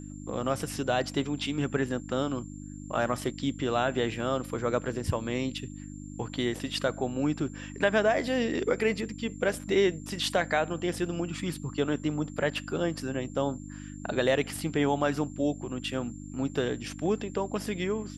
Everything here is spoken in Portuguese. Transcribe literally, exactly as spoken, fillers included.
a nossa cidade teve um time representando a nossa equipe lá, viajando, foi jogar presencialmente, porque se destacou muito. E, na verdade, eu acredito que para ter se destacado não tenha sido muito difícil, porque não tem muito praticantes, né? Então, a galera que se empenhou mais um pouco, não tinha muita disputa, então conseguiu